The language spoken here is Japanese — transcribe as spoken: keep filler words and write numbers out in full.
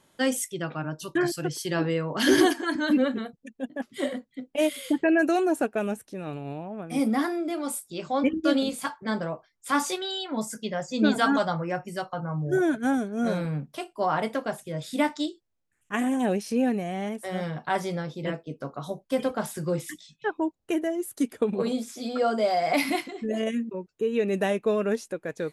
大好きだからちょっとそれ調べよう。え、魚、どんな魚好きなのまみえ、さ何でも好き。ん。本当にさ、なんだろう。刺身も好きだし、煮うん魚も焼き魚も。うんうんうん。うん。結構あれとか好きだ。開きああ、美味しいよね。そう。うん。アジの開きとか、ホッケとかすごい好き。ホッケ大好きかも。美味しいよね。ね、ホッケいいよね。大根おろしとかちょっ